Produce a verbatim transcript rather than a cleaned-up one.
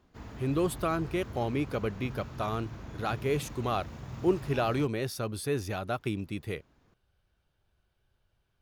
ہندوستان کے قومی کبڈی کپتان راکیش کمار ان کھلاڑیوں میں سب سے زیادہ قیمتی تھے۔